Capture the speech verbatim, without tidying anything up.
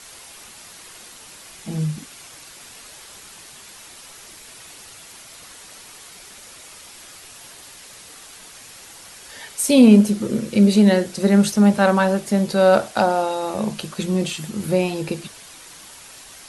Hum. Sim, tipo, imagina, deveríamos também estar mais atento a a o que é que os miúdos veem, o que é que